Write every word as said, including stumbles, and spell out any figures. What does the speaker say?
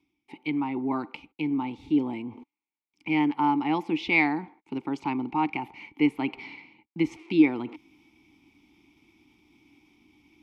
in my work, in my healing. And um, I also share, for the first time on the podcast, this like this fear, like